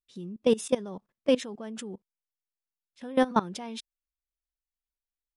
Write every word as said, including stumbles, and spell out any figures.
频被泄露，备受关注。成人网站